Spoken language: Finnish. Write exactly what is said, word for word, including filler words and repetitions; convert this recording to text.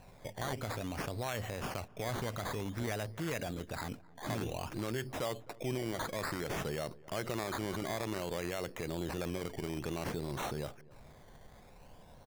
aikaisemmassa vaiheessa, kun asiakas ei vielä tiedä, mitä hän haluaa? No nyt sä oot kuningas asiassa, ja aikanaan sinun sen armeijan jälkeen olin siellä Mercury Internationalissa, ja